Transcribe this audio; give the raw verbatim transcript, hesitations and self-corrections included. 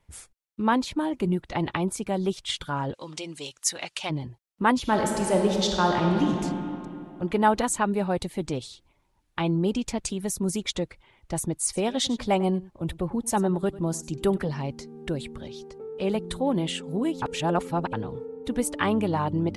Manchmal genügt ein einziger Lichtstrahl, um den Weg zu erkennen. Manchmal ist dieser Lichtstrahl ein Lied. Und genau das haben wir heute für dich. Ein meditatives Musikstück, das mit sphärischen Klängen und behutsamem Rhythmus die Dunkelheit durchbricht. Elektronisch, ruhig, Abschallverwarnung. Du bist eingeladen, mit